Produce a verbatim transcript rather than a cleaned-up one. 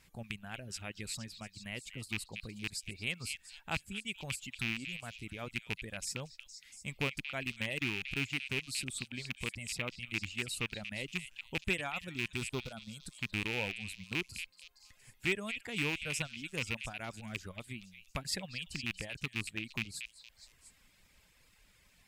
combinar as radiações magnéticas dos companheiros terrenos a fim de constituírem material de cooperação, enquanto Calimério, projetando seu sublime potencial de energia sobre a médium, operava-lhe o desdobramento que durou alguns minutos. Verônica e outras amigas amparavam a jovem, parcialmente liberta dos veículos